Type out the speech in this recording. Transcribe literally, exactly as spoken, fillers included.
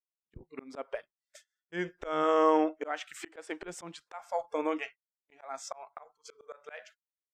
o Bruno Zapelli. Então, eu acho que fica essa impressão de estar tá faltando alguém em relação ao torcedor do Atlético.